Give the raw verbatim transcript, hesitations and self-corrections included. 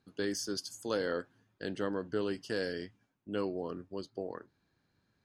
bassist Flare and drummer Billy Kay, no one was born.